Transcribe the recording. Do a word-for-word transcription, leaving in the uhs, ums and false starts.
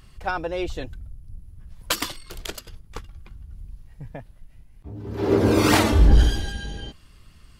combination.